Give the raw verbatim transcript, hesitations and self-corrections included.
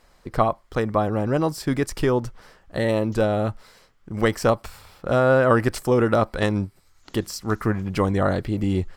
the cop played by Ryan Reynolds, who gets killed and uh, wakes up uh, or gets floated up and gets recruited to join the R I P D